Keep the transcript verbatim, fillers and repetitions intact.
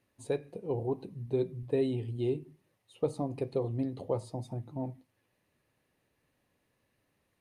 sept route de Deyrier, soixante-quatorze mille trois cent cinquante